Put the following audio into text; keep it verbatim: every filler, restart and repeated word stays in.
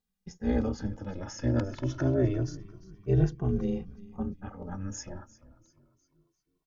Mis dedos entre las sedas de sus cabellos y respondí con arrogancia: